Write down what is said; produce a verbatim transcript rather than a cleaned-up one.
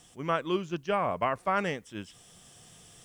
We might lose a job. Our finances